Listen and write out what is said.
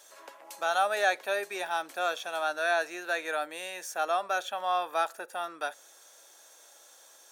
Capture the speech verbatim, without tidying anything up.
به نام یکتای بی همتا. شنونده‌های عزیز و گرامی، سلام بر شما، وقتتان بخیر.